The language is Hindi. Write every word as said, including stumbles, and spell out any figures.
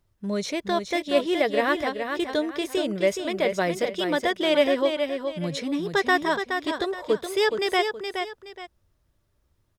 मुझे तो अब तक यही लग रहा था कि तुम किसी इन्वेस्टमेंट एडवाइज़र की मदद ले रहे हो। मुझे नहीं पता था कि तुम खुद से अपने पैसे